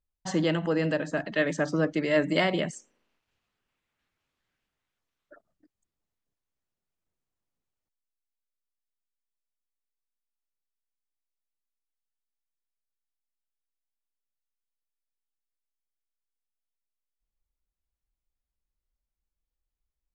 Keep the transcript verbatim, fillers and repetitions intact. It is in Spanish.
y ya no podían realizar realizar sus actividades diarias.